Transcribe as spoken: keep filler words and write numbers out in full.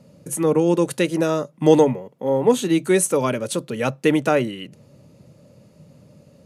別の朗読的なものももしリクエストがあればちょっとやってみたい